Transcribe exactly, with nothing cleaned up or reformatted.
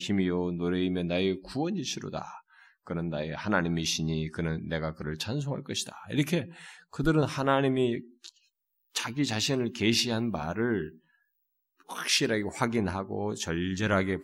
힘이요 노래이며 나의 구원이시로다. 그는 나의 하나님이시니 그는 내가 그를 찬송할 것이다. 이렇게 그들은 하나님이 자기 자신을 계시한 바를 확실하게 확인하고 절절하게